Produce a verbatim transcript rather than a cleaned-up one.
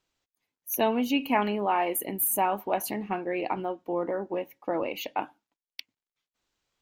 Somogy County lies in southwestern Hungary on the border with Croatia.